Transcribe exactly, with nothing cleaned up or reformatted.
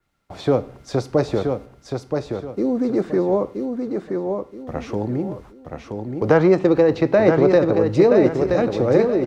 Все, все спасет, все, все спасет. И увидев все его, и увидев его, прошел мимо, прошел мимо. Даже если вы когда читаете, вот это вот делаете, вот это человек